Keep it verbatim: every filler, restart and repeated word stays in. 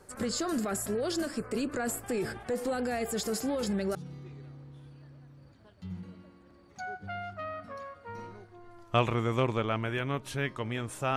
Причем два сложных и три простых. Предполагается, что сложными глазами... Alrededor de la medianoche comienza